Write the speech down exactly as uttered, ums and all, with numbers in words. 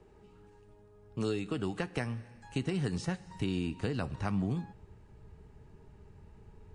Người có đủ các căn, khi thấy hình sắc thì khởi lòng tham muốn.